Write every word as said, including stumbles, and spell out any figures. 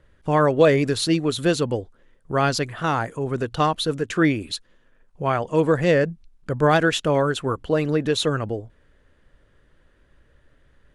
Far away the sea was visible, rising high over the tops of the trees, while overhead the brighter stars were plainly discernible.